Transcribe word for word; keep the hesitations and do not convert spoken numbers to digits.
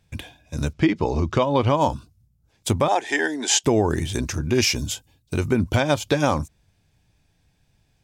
and the people who call it home. It's about hearing the stories and traditions that have been passed down